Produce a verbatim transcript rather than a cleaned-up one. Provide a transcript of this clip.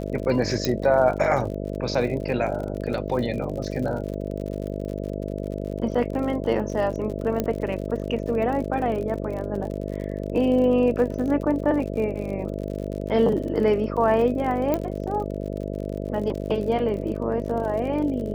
y pues necesita pues alguien que la, que la apoye, ¿no? Más que nada. Exactamente, o sea, simplemente querer pues que estuviera ahí para ella apoyándola. Y pues se da cuenta de que él le dijo a ella eso, más bien ella le dijo eso a él y